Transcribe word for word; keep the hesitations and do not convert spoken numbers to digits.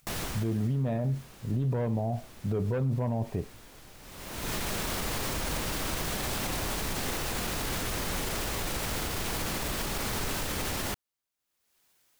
de lui-même, librement, de bonne volonté.